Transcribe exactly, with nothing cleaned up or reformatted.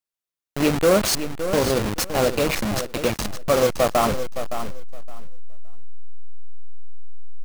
We endorse Poland's allegations against Kosovo.